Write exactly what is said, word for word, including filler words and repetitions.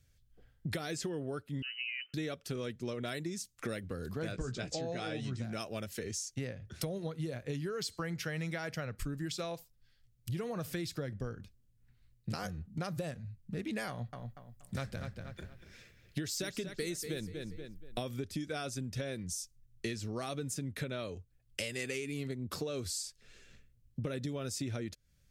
Guys who are working up to like low nineties, Greg Bird. Greg that's, Bird's that's your guy you do that. Not want to face. Yeah. Don't want, yeah. If you're a spring training guy trying to prove yourself, you don't want to face Greg Bird. Not mm-hmm. not then. Maybe now. Oh, oh, oh. Not then. Not then. Not then. Your second, your second baseman, baseman of the twenty tens is Robinson Cano, and it ain't even close. But I do want to see how you... T-